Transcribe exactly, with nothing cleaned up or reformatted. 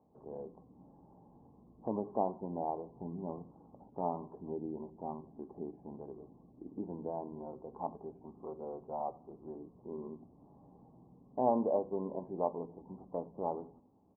said, from Wisconsin Madison, you know, a strong committee and a strong dissertation, but it was, even then, you know, the competition for the jobs was really keen. And as an entry-level assistant professor, I was